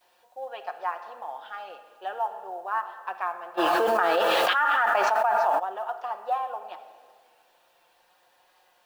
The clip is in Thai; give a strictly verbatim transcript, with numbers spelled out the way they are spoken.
คู่ไปกับยาที่หมอให้แล้วลองดูว่าอาการมันดีขึ้นไหมถ้าทานไปสักวันสองวันแล้วอาการแย่ลงเนี่ย